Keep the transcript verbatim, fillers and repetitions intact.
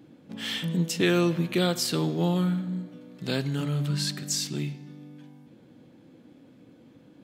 until we got so warm that none of us could sleep.